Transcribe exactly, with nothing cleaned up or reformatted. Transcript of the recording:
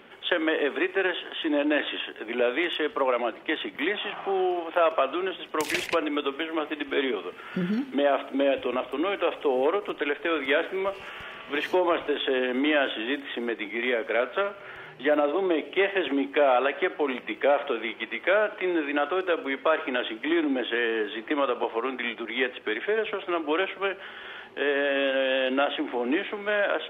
σε ευρύτερες συνενέσεις, δηλαδή σε προγραμματικές συγκλήσεις που θα απαντούν στις προκλήσεις που αντιμετωπίζουμε αυτή την περίοδο. Mm-hmm. Με, αυ, με τον αυτονόητο αυτό όρο, το τελευταίο διάστημα βρισκόμαστε σε μία συζήτηση με την κυρία Κράτσα για να δούμε και θεσμικά αλλά και πολιτικά, αυτοδιοικητικά, την δυνατότητα που υπάρχει να συγκλίνουμε σε ζητήματα που αφορούν τη λειτουργία της περιφέρειας, ώστε να μπορέσουμε Ε, να συμφωνήσουμε